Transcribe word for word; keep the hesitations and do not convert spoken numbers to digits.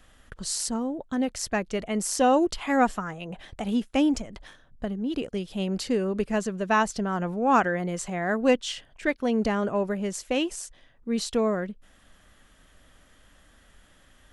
It was so unexpected and so terrifying that he fainted, but immediately came to because of the vast amount of water in his hair, which, trickling down over his face, restored